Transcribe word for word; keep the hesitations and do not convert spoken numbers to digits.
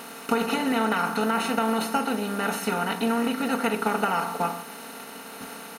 poiché il neonato nasce da uno stato di immersione in un liquido che ricorda l'acqua.